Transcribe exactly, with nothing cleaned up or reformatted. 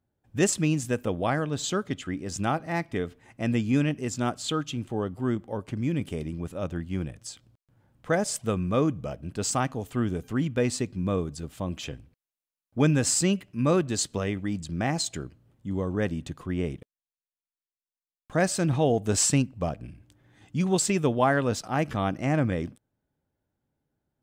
This means that the wireless circuitry is not active and the unit is not searching for a group or communicating with other units. Press the Mode button to cycle through the three basic modes of function. When the Sync mode display reads Master, you are ready to create. Press and hold the Sync button. You will see the wireless icon animate